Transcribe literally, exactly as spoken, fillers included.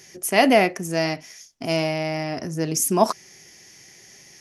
צדק, זה, זה לסמוך